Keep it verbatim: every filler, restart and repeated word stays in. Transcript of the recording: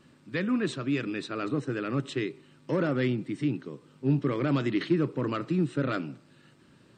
De lunes a viernes a las doce de la noche, hora veinticinco. Un programa dirigido por Martín Ferrand.